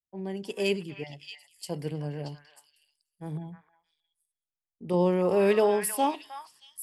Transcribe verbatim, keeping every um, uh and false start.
Onlarınki ev gibi çadırları. Hı hı. Doğru, öyle olsa